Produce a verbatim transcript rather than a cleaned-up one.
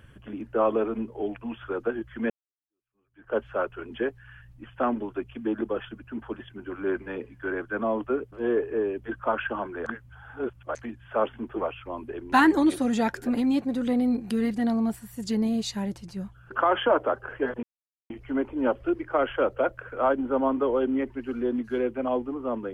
iddiaların olduğu sırada hükümet birkaç saat önce İstanbul'daki belli başlı bütün polis müdürlerini görevden aldı ve e, bir karşı hamle bir sarsıntı var şu anda. Emniyet ben onu soracaktım. Emniyet müdürlerinin görevden alınması sizce neye işaret ediyor? Karşı atak. Yani hükümetin yaptığı bir karşı atak. Aynı zamanda o emniyet müdürlerini görevden aldığınız anlayın.